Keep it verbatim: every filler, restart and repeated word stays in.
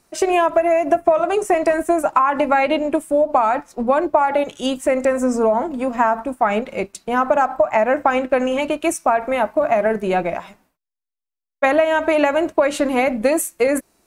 Question यहाँ पर है, the following sentences are divided into four parts, one part in each sentence is wrong, you have to find it. यहाँ पर आपको error find करनी है कि किस पार्ट में आपको एरर दिया गया है। पहले यहाँ पे इलेवेंथ क्वेश्चन है, दिस इज